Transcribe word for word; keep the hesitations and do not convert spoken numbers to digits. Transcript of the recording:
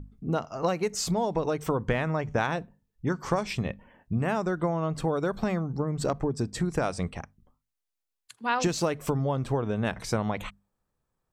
No, like it's small, but like for a band like that, you're crushing it. Now they're going on tour. They're playing rooms upwards of two thousand cap. Wow. Just like from one tour to the next. And I'm like,